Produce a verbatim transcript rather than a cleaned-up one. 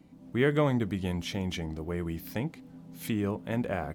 We are going to begin changing the way we think, feel, and act